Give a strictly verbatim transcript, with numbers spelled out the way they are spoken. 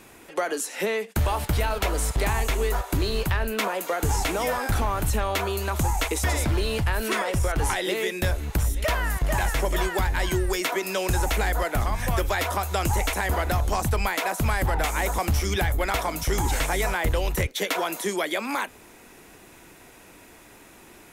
Brothers, hey, buff gal wanna skank with me and my brothers. No one can't tell me nothing, it's just me and my brothers. I live in the that's probably why I always been known as a fly brother. The vibe can't done, take time brother. Pass the mic, that's my brother. I come true like when I come true. I and I don't take check one two. Are you mad?